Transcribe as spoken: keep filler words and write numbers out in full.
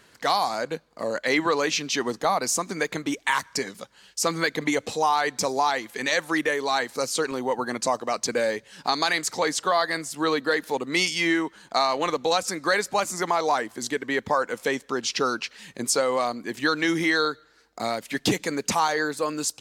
God, or a relationship with God, is something that can be active, something that can be applied to life, in everyday life. That's certainly what we're going to talk about today. Uh, my name's Clay Scroggins. Really grateful to meet you. Uh, one of the blessing, greatest blessings of my life is get to be a part of Faith Bridge Church. And so um, if you're new here, uh, if you're kicking the tires on this